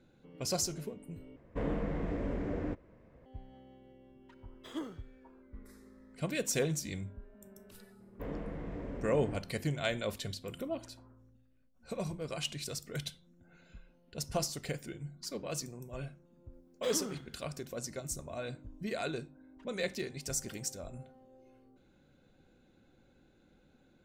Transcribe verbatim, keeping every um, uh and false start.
Was hast du gefunden? Komm, wir erzählen es ihm. Bro, hat Catherine einen auf James Bond gemacht? Warum überrascht dich das, Brett? Das passt zu Catherine. So war sie nun mal. Äußerlich betrachtet war sie ganz normal. Wie alle. Man merkt ihr nicht das Geringste an.